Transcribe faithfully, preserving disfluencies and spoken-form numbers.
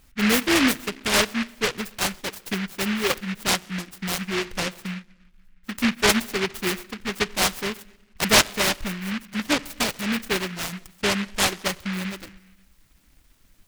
The movie omits a thousand thoughtless assets to insinuate himself amongst men who oppose him. He conforms to the taste of his advisors, adopts their opinions, and hopes to outmanipulate men to form part of their community.